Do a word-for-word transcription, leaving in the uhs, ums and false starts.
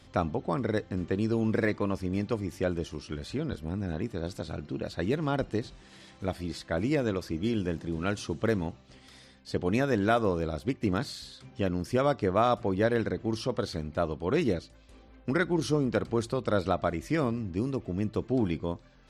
tampoco han, re- han tenido un reconocimiento oficial de sus lesiones. Manda narices a estas alturas. Ayer martes, la Fiscalía de lo Civil del Tribunal Supremo se ponía del lado de las víctimas y anunciaba que va a apoyar el recurso presentado por ellas. Un recurso interpuesto tras la aparición de un documento público